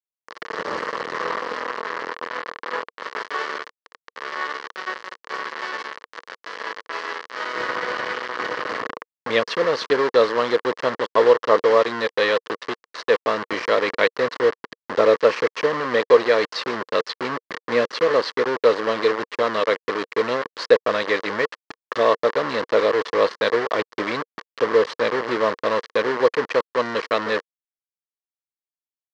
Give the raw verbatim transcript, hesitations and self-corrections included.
Միացյալ Աշխարհի ազգանշերության գլխավոր քարտուղարի ներկայացուցիչ Ստեփան Դյուժարիկ հայտնեց, որ դարաշրջանի մեկօրյա այցի ընթացքում Միացյալ Աշխարհի ազգանշերության առաքելությունը Ստեփանագերդի մեջ քաղաքական ենթակառուցվածքներով, այդ թվին դպրոցներով, հիվանդանոցներով ոչնչացման նշաններ